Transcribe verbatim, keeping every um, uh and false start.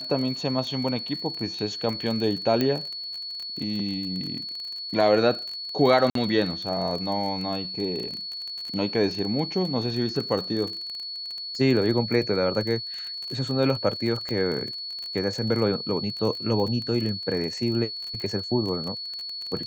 también se me hace un buen equipo, pues es campeón de Italia y la verdad jugaron muy bien, o sea, no, no hay que, no hay que decir mucho. No sé si viste el partido. Sí, lo vi completo. La verdad que ese es uno de los partidos que, que te hacen ver lo, lo bonito, lo bonito y lo impredecible que es el fútbol, ¿no? Porque